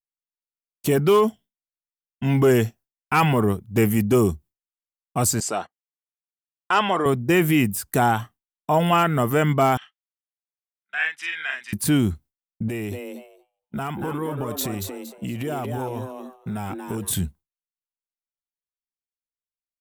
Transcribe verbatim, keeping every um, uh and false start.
Kedu mgbe a mụrụ Davido? Ọsịsa: a mụrụ David ka ọnwa Nọvemba nineteen ninety-two dị na mkpụrụ ụbọchị iri abụọ na otu.